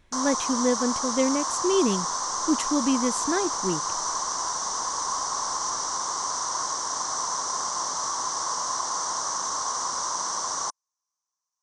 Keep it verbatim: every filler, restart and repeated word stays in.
I'll let you live until their next meeting, which will be this night week.